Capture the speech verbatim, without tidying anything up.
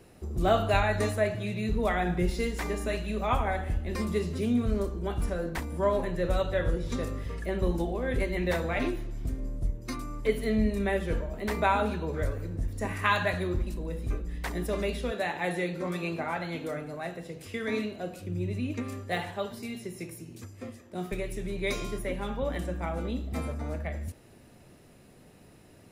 love God just like you do, who are ambitious just like you are, and who just genuinely want to grow and develop their relationship in the Lord and in their life, it's immeasurable and invaluable, really, to have that group of people with you. And so make sure that as you're growing in God and you're growing in life, that you're curating a community that helps you to succeed. Don't forget to be great and to stay humble and to follow me as I follow Christ.